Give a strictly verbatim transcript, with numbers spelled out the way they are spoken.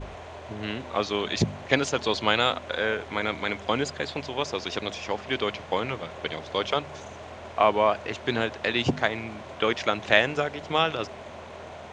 Mhm. Also, ich kenne es halt so aus meiner äh, meiner meinem Freundeskreis und so was. Also, ich habe natürlich auch viele deutsche Freunde, weil ich bin ja aus Deutschland. Aber ich bin halt ehrlich kein Deutschland-Fan, sage ich mal. Das